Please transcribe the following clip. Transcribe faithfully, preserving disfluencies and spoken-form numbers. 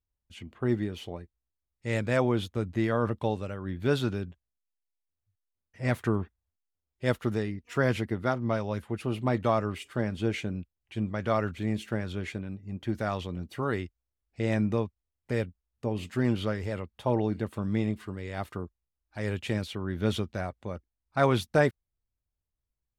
previously. And that was the, the article that I revisited after after the tragic event in my life, which was my daughter's transition, my daughter Janine's transition in, in two thousand three. And the, they had, those dreams, I had a totally different meaning for me after I had a chance to revisit that. But I was thankful